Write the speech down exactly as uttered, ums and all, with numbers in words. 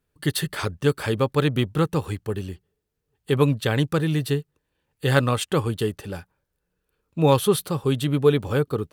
କିଛି ଖାଦ୍ୟ ଖାଇବା ପରେ ବିବ୍ରତ ହୋଇପଡ଼ିଲି ଏବଂ ଜାଣିପାରିଲି ଯେ ଏହା ନଷ୍ଟ ହୋଇଯାଇଥିଲା। ମୁଁ ଅସୁସ୍ଥ ହୋଇଯିବି ବୋଲି ଭୟ କରୁଥିଲି।